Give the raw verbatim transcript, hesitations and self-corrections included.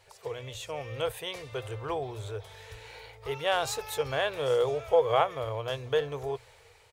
Pour l'émission Nothing but the Blues. Eh bien, cette semaine, euh, au programme, on a une belle nouveauté.